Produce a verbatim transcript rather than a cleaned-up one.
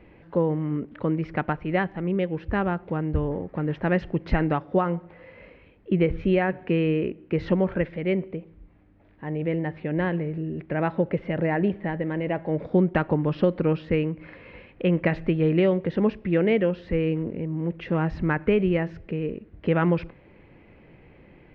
con, con discapacidad. A mí me gustaba cuando, cuando estaba escuchando a Juan y decía que, que somos referente a nivel nacional, el trabajo que se realiza de manera conjunta con vosotros en, en Castilla y León, que somos pioneros en, en muchas materias que, que vamos